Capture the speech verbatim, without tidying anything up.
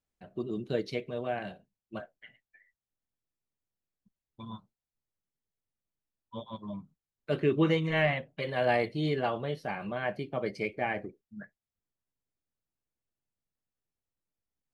คุณอุ๋มเคยเช็คไหมว่ามันอ๋ออ๋อก็คือพูดง่ายๆเป็นอะไรที่เราไม่สามารถที่เข้าไปเช็คได้ถูกไหม